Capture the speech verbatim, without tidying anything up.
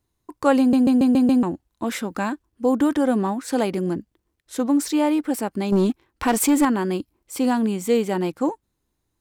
कलिंगआव अश'कआ बौद्ध धोरोमाव सोलायदोंमोन, सुबुंस्रियारि फोसाबनायनि फारसे जानानै सिगांनि जै जानायखौ